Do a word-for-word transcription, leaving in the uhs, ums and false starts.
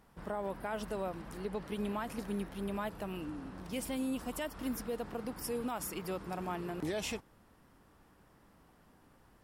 Право каждого либо принимать, либо не принимать. Там, если они не хотят, в принципе, эта продукция и у нас идет нормально. Я считаю,